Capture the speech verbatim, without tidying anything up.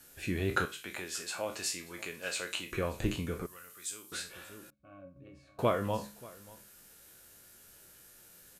a few hiccups because it's hard to see Wigan, uh, sorry, Q P R picking up a run of results. Um, it's quite remarkable.